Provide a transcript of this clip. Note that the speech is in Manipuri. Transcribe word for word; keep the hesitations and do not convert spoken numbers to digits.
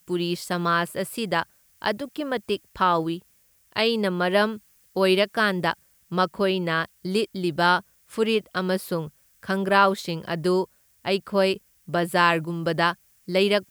ꯃꯅꯤꯄꯨꯔꯤ ꯁꯃꯥꯖ ꯑꯁꯤꯗ ꯑꯗꯨꯛꯀꯤ ꯃꯇꯤꯛ ꯐꯥꯎꯏ, ꯑꯩꯅ ꯃꯔꯝ ꯑꯣꯏꯔꯀꯥꯟꯗ ꯃꯈꯣꯏꯅ ꯂꯤꯠꯂꯤꯕ ꯐꯨꯔꯤꯠ ꯑꯃꯁꯨꯡ ꯈꯪꯒ꯭ꯔꯥꯎꯁꯤꯡ ꯑꯗꯨ ꯑꯩꯈꯣꯏ ꯕꯖꯥꯔꯒꯨꯝꯕꯗ ꯂꯩꯔꯛ